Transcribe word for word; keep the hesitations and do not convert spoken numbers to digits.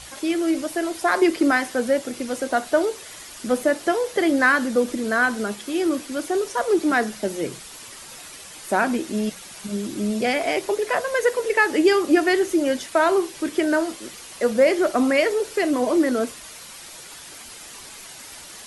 aquilo e você não sabe o que mais fazer, porque você tá tão, você é tão treinado e doutrinado naquilo que você não sabe muito mais o que fazer, sabe? E, e, e é, é complicado, mas é complicado. E eu, e eu vejo assim, eu te falo porque não, eu vejo o mesmo fenômeno